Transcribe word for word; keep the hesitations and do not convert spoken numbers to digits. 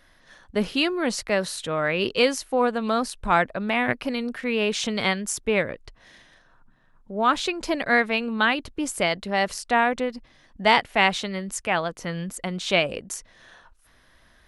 The humorous ghost story is for the most part American in creation and spirit. Washington Irving might be said to have started that fashion in skeletons and shades.